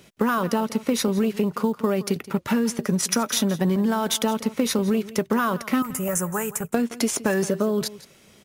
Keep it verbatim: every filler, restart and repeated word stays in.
Broward Artificial Reef Incorporated proposed the construction of an enlarged artificial reef to Broward County as a way to both dispose of old